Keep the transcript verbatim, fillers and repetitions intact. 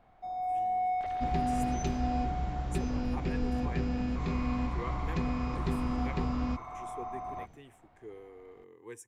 vie ça me ramène au travail. Tu vois, même il faut vraiment pour que je sois déconnecté, il faut que ouais, c'est